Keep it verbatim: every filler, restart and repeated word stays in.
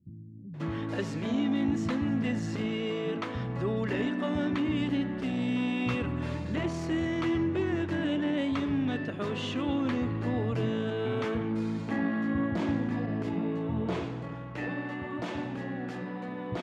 أزمي من سند الزير ذولي قامي غدير لسرين ببلا يما تحشون الكوران